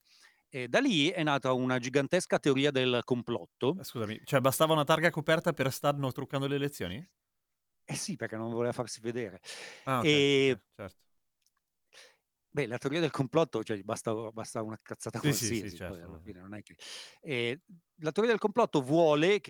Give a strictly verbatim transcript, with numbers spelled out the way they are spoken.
E da lì è nata una gigantesca teoria del complotto. Eh, Scusami, cioè bastava una targa coperta per stanno truccando le elezioni? Eh sì, perché non voleva farsi vedere. Ah, ok, E ok, certo. beh, la teoria del complotto, cioè basta, basta una cazzata Sì, sì, sì, qualsiasi, poi certo. alla fine non è che... Eh, la teoria del complotto vuole che